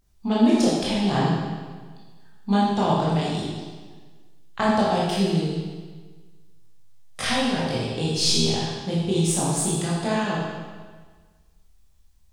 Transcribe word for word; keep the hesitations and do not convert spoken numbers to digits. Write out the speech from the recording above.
มันไม่จบแค่นั้นมันต่อกันไปอีกอันต่อไปคือไข้หวัดใหญ่เอเชียในปีสองสี่เก้าเก้า